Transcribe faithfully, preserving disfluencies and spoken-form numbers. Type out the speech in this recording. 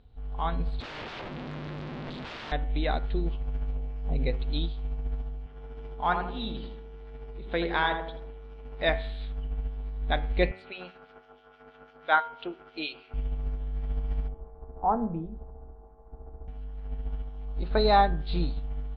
on at B R two, I get E. On E, if I add F, that gets me back to A. On B, if I add G,